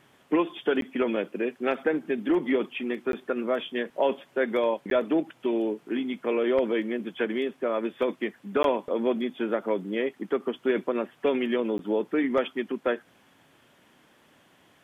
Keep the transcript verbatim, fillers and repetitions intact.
plus cztery kilometry. Następny drugi odcinek to jest ten właśnie od tego wiaduktu linii kolejowej między Czerwińskiem a Wysokiem do obwodnicy zachodniej i to kosztuje ponad sto milionów złotych i właśnie tutaj